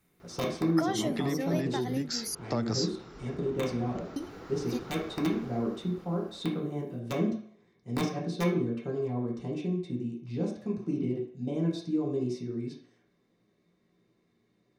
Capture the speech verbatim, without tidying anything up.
Quand je vous aurai parlé de ce Takas. Anthony Desiato. This is part two of our two-part Superman event. In this episode, we are turning our attention to the just completed Man of Steel miniseries.